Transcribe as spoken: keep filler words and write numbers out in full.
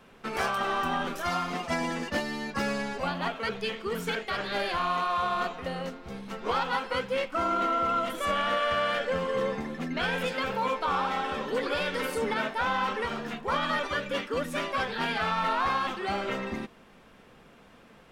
Boire un petit coup, c'est agréable. Boire un petit coup, c'est doux. Mais il ne faut pas rouler dessous la table. Boire un petit coup, c'est agréable.